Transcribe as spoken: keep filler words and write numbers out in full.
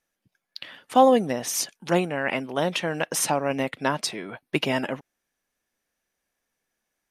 Following this, Raynor and Lantern Sauronic Natu began a